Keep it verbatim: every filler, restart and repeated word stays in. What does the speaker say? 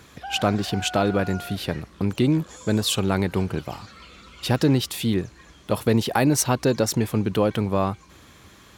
stand ich im Stall bei den Viechern und ging, wenn es schon lange dunkel war. Ich hatte nicht viel, doch wenn ich eines hatte, das mir von Bedeutung war,